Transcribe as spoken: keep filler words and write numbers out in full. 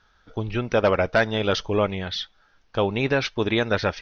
conjunta de Bretanya i les colònies, que unides podrien desafiar